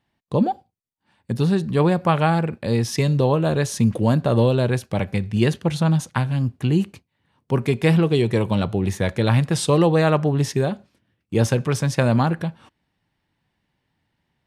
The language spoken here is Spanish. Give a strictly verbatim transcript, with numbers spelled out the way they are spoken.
¿Cómo? Entonces yo voy a pagar eh, cien dólares, cincuenta dólares para que diez personas hagan clic. Porque ¿qué es lo que yo quiero con la publicidad? Que la gente solo vea la publicidad y hacer presencia de marca.